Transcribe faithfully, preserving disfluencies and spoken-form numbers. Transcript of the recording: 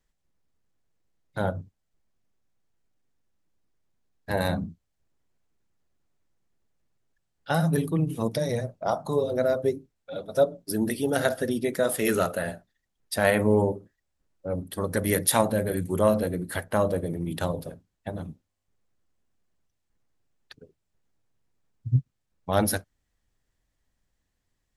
हाँ हाँ हाँ, बिल्कुल होता है यार। आपको अगर आप एक अ, मतलब जिंदगी में हर तरीके का फेज आता है। चाहे वो अ, थोड़ा कभी अच्छा होता है, कभी बुरा होता है, कभी खट्टा होता है, कभी मीठा होता है है ना। मान सकते।